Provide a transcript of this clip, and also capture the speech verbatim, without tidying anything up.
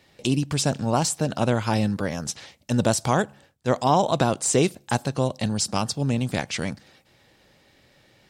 eighty percent less than other high-end brands. And the best part? They're all about safe, ethical, and responsible manufacturing.